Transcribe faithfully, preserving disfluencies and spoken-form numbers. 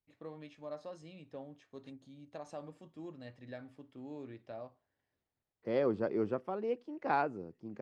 que provavelmente morar sozinho, então, tipo, eu tenho que traçar o meu futuro, né? Trilhar meu futuro e tal. É, eu já, eu já falei aqui em casa. Aqui em